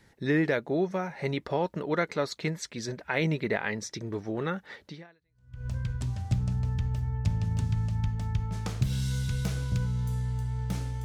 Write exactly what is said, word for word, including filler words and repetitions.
Lilda Gower, Henny Porten oder Klaus Kinski sind einige der einstigen Bewohner, die hier allerdings